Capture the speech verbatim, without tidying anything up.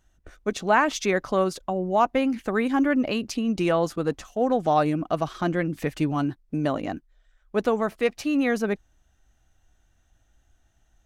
which last year closed a whopping three hundred eighteen deals with a total volume of one hundred fifty-one million dollars. With over fifteen years of